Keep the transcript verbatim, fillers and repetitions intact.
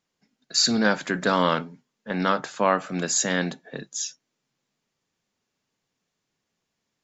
Soon after dawn, and not far from the sand-pits.